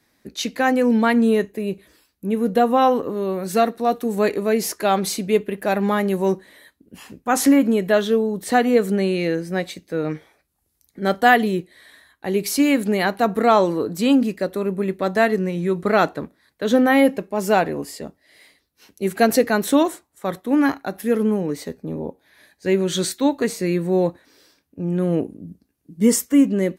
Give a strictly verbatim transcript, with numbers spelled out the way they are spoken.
чеканил монеты, не выдавал зарплату войскам, себе прикарманивал. Последние даже у царевны, значит, Натальи Алексеевны отобрал деньги, которые были подарены ее братом. Даже на это позарился. И в конце концов Фортуна отвернулась от него за его жестокость, за его, ну, бесстыдное